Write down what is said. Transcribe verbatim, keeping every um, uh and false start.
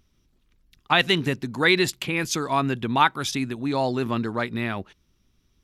I think that the greatest cancer on the democracy that we all live under right now